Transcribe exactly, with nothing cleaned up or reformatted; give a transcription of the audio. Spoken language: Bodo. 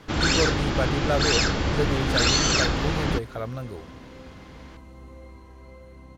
इसोरनि बादिब्लाबो जोङो जायै लोंनायखौ एन्जय खालामनांगौ।